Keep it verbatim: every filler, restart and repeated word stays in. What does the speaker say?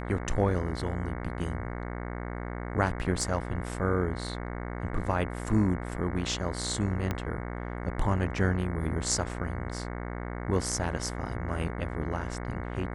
Your toil is only begin. Wrap yourself in furs and provide food, for we shall soon enter upon a journey where your sufferings will satisfy my everlasting hatred.